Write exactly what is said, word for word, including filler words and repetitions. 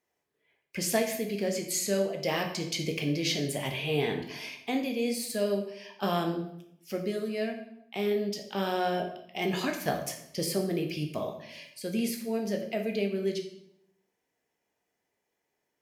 precisely because it's so adapted to the conditions at hand. And it is so um, familiar and uh, and heartfelt to so many people. So these forms of everyday religion